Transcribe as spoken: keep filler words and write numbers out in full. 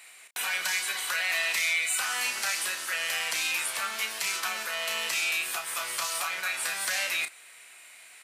Five Nights at Freddy's, Five Nights at Freddy's, come if you are ready. Five Nights at Freddy's.